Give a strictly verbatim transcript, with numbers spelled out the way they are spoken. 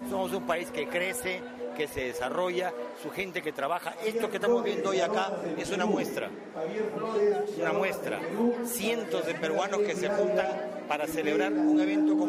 Somos un país que crece, que se desarrolla, su gente que trabaja. Esto que estamos viendo hoy acá es una muestra, una muestra. Cientos de peruanos que se juntan para celebrar un evento como